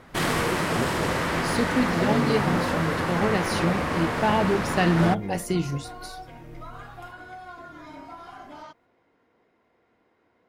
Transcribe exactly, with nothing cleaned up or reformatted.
Ce que dit Enguerrand sur notre relation est paradoxalement assez juste.